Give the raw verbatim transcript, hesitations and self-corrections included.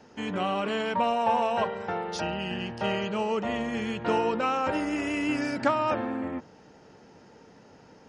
なれば地域の利となりゆかん